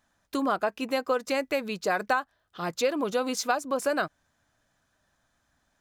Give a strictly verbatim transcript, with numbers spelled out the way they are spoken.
तूं म्हाका कितें करचें तें विचारता हाचेर म्हजो विस्वास बसना.